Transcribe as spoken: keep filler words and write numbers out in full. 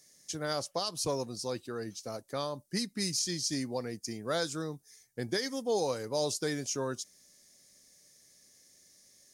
House. Bob Sullivan's like your age dot com, P P C C one eighteen Raz Room, and Dave Lavoie of Allstate Insurance.